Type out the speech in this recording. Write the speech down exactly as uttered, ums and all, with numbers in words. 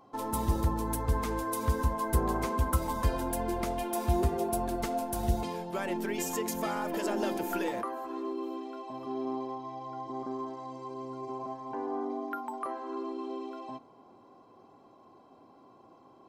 Riding three six five cause I love to flip.